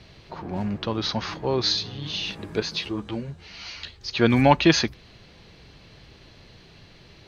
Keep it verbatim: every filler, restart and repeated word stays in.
Cool, un moteur de sang-froid aussi, des pastillodons. Ce qui va nous manquer, c'est